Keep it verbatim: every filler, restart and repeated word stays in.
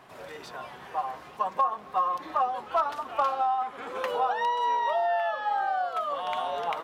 非常棒，棒棒棒棒棒棒！